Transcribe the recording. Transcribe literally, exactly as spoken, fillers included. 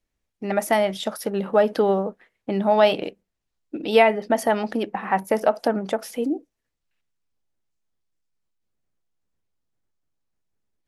ان مثلا الشخص اللي هوايته ان هو ي- يعزف مثلا ممكن يبقى حساس اكتر من شخص تاني.